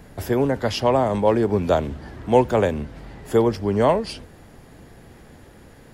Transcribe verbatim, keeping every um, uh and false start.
Feu una cassola amb oli abundant, molt calent, feu els bunyols